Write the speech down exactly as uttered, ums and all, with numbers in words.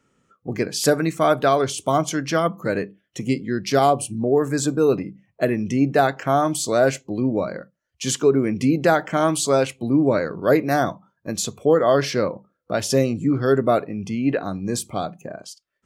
We'll get a seventy-five dollars sponsored job credit to get your jobs more visibility at Indeed.com slash Blue Wire. Just go to Indeed.com slash Blue Wire right now and support our show by saying you heard about Indeed on this podcast.